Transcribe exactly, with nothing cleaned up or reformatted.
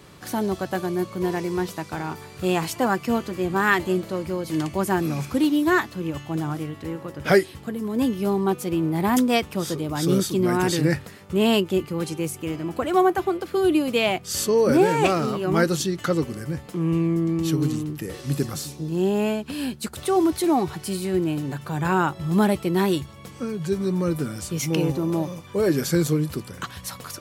たくさんの方が亡くなられましたから、えー、明日は京都では伝統行事の五山の送り火が執り行われるということで、はい、これもね祇園祭に並んで京都では人気のある、ねね、行事ですけれども、これもまた本当風流でそうやね、ね、まあ、いい毎年家族でねうーん食事行って見てますね。塾長もちろんはちじゅうねんだから生まれてない全然生まれてないですですけれども、も親父は戦争に行っとったよ。あ、そっかそっか。